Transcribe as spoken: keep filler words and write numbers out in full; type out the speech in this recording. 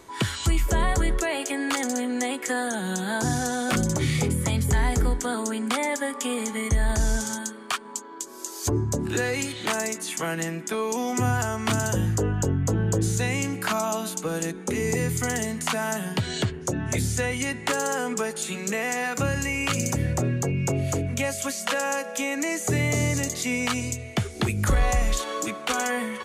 We fight, we break, and then we make up. Same cycle, but we never give it up. Late nights running through my mind. Same calls, but a different time. You say you're done, but you never leave. Guess we're stuck in this energy. We crash, we burn.